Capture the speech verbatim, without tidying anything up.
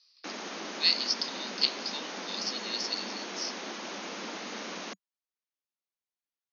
Where is Tom Peng Kong for senior citizens?